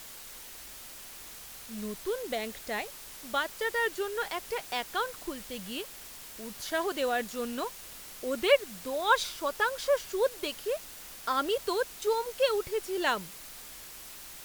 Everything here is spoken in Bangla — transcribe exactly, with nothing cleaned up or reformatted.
নতুন ব্যাঙ্কটায় বাচ্চাটার জন্য একটা অ্যাকাউন্ট খুলতে গিয়ে উৎসাহ দেওয়ার জন্য ওদের দশ শতাংশ সুদ দেখে আমি তো চমকে উঠেছিলাম।